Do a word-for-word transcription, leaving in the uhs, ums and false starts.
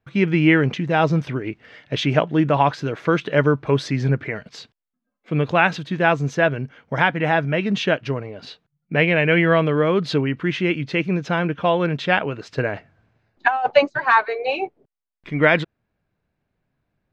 Rookie of the Year in two thousand three as she helped lead the Hawks to their first ever postseason appearance. From the class of two thousand seven, we're happy to have Megan Schutt joining us. Megan, I know you're on the road, so we appreciate you taking the time to call in and chat with us today. Oh, thanks for having me. Congratulations.